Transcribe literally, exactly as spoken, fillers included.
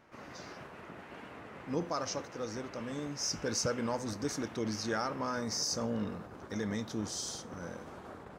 No para-choque traseiro também se percebe novos defletores de ar, mas são elementos é,